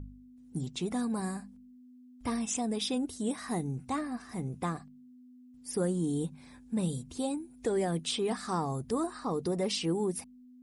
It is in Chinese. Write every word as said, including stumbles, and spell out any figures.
你知道吗？大象的身体很大很大，所以每天都要吃好多好多的食物才